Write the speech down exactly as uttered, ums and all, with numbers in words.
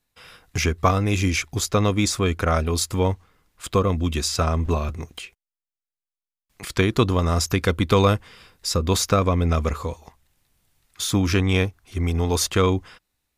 že Pán Ježiš ustanoví svoje kráľovstvo, v ktorom bude sám vládnuť. V tejto dvanástej kapitole sa dostávame na vrchol. Súženie je minulosťou